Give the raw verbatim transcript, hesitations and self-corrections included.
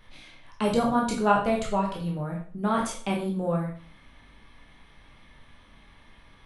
I don't want to go out there to walk anymore. Not anymore.